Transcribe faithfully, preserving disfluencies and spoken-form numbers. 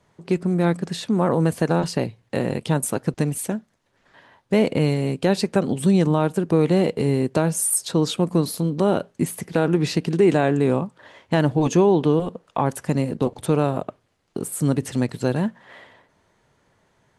Çok yakın bir arkadaşım var. O mesela şey, e, kendisi akademisyen ve e, gerçekten uzun yıllardır böyle e, ders çalışma konusunda istikrarlı bir şekilde ilerliyor. Yani hoca oldu artık, hani doktorasını bitirmek üzere.